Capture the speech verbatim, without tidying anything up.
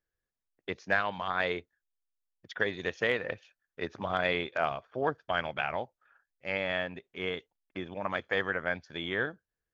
It's now my, it's crazy to say this, it's my uh, fourth final battle, and it is one of my favorite events of the year.